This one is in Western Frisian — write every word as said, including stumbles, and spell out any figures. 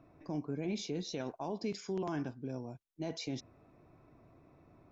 Konkurrinsje sil altyd foeleinich bliuwe, net tsjin